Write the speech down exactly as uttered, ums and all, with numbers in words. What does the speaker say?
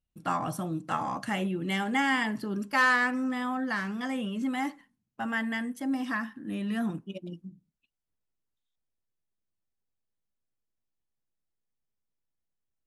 ต่อส่งต่อใครอยู่แนวหน้าศูนย์กลางแนวหลังอะไรอย่างนี้ใช่ไหมประมาณนั้นใช่ไหมคะในเรื่องของเกม